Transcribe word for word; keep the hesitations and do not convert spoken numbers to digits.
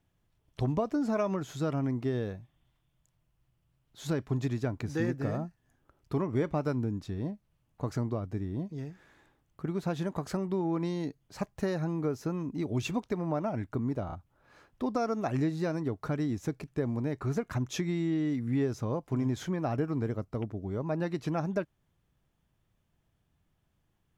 돈 받은 사람을 수사를 하는 게 수사의 본질이지 않겠습니까? 네네. 돈을 왜 받았는지 곽상도 아들이. 예. 그리고 사실은 곽상도 의원이 사퇴한 것은 이 오십억 때문만은 아닐 겁니다. 또 다른 알려지지 않은 역할이 있었기 때문에 그것을 감추기 위해서 본인이 수면 아래로 내려갔다고 보고요. 만약에 지난 한 달